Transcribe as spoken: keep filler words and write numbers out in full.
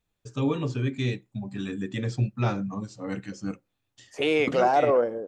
Está bueno, se ve que como que le, le tienes un plan, ¿no? De saber qué hacer. Sí, Yo creo claro, que, güey.